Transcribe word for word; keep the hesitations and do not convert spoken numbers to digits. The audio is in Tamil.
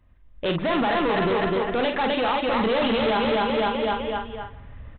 எக்ஸாம் வர வருது, தொலைக்காட்சி ஆஃப் பண்றியா இல்லையா?